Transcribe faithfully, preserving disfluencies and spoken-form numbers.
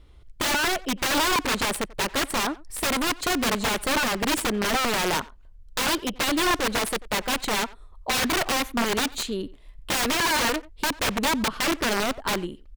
त्यांना इटालियन प्रजासत्ताकाचा सर्वोच्च दर्जाचा नागरी सन्मान मिळाला आणि इटालियन प्रजासत्ताकाच्या ऑर्डर ऑफ मेरिटची कॅव्हॅलिएर ही पदवी बहाल करण्यात आली.